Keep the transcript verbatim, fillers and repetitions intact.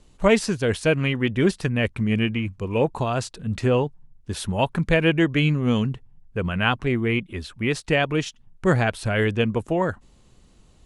Prices are suddenly reduced in that community below cost until, the small competitor being ruined, the monopoly rate is reestablished, perhaps higher than before.